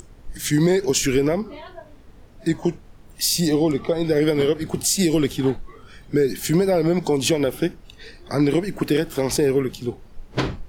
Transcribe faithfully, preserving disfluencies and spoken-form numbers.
fumer au Suriname, il coûte six euros le quand il arrive en Europe, il coûte six euros le kilo. Mais fumer dans les mêmes conditions en Afrique, en Europe, il coûterait trente-cinq euros le kilo.